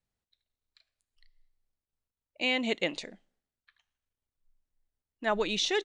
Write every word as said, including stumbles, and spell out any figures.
and hit enter. Now what you should